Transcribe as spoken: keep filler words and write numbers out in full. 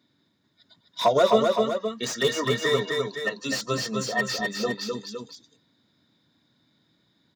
However, However it's later revealed that this version is actually Loki.